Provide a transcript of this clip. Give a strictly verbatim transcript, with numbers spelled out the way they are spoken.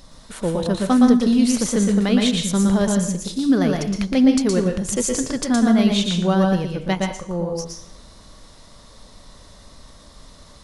For what a fund of useless information some persons accumulate and cling to with a persistent determination worthy of a better cause.